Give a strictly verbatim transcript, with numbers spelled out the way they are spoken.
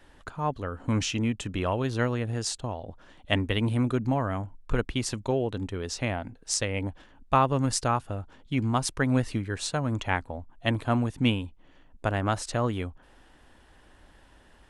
Cobbler, whom she knew to be always early at his stall, and bidding him good morrow, put a piece of gold into his hand, saying, Baba Mustapha, you must bring with you your sewing tackle, and come with me. But I must tell you,